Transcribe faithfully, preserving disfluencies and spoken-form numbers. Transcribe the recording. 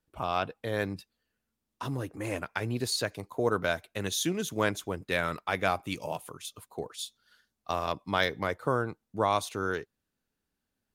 pod, and I'm like, man, I need a second quarterback. And as soon as Wentz went down, I got the offers, of course. Uh, my my current roster